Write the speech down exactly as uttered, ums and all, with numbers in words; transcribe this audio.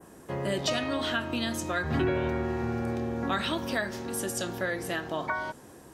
The general happiness of our people. Our healthcare system, for example,